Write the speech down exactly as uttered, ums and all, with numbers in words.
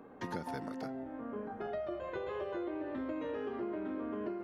θέματα.